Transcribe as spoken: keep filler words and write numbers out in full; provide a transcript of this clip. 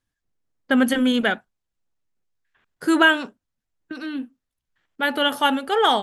แต่มันจะมีแบบคือบางอืมอืมบางตัวละครมันก็หล่อ